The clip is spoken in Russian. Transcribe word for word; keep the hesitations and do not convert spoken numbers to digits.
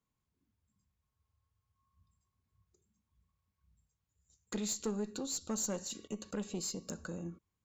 крестовый туз спасатель это профессия такая.